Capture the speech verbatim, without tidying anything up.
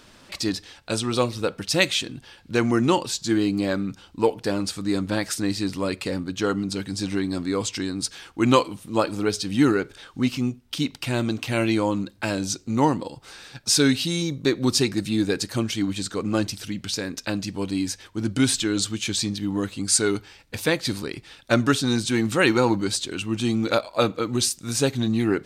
as a result of that protection, then we're not doing um, lockdowns for the unvaccinated like um, the Germans are considering and the Austrians. We're not like the rest of Europe. We can keep calm and carry on as normal. So he will take the view that a country which has got ninety-three percent antibodies with the boosters which are seen to be working so effectively, and Britain is doing very well with boosters. We're doing uh, uh, we're the second in Europe